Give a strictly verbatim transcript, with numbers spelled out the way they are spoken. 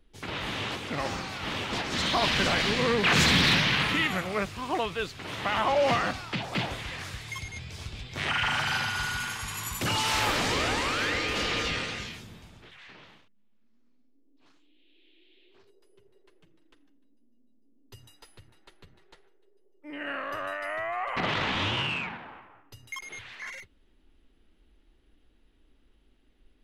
Oh, how could I lose, even with all of this power?